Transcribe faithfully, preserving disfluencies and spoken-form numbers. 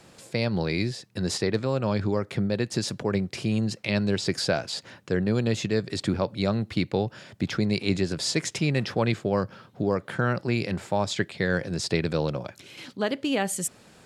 families in the state of Illinois who are committed to supporting teens and their success. Their new initiative is to help young people between the ages of sixteen and twenty-four who are currently in foster care in the state of Illinois. Let It Be Us is